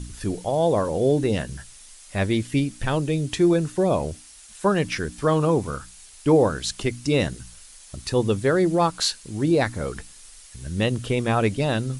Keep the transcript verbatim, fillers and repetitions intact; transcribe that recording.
through all our old inn. Heavy feet pounding to and fro, furniture thrown over, doors kicked in, until the very rocks re-echoed, and the men came out again